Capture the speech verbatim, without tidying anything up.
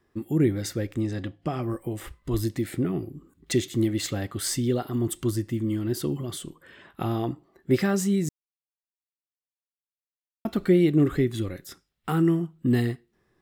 Uri ve své knize The Power of Positive No v češtině vyšla jako Síla a moc pozitivního nesouhlasu. A vychází z takový jednoduchý vzorec. Ano, ne,